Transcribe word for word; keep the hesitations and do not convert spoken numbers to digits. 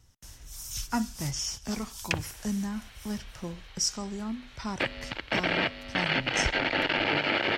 Ambell yr ogof yna Lerpwl ysgolion parc a plant.